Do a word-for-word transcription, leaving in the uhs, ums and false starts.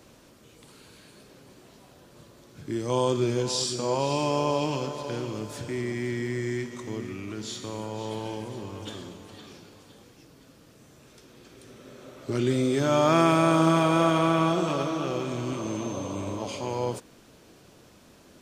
في هذه الساعة وفي كل ساعة وليا